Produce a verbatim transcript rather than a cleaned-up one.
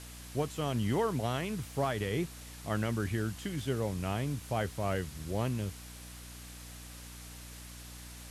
What's on your mind Friday? Our number here, two oh nine, five five one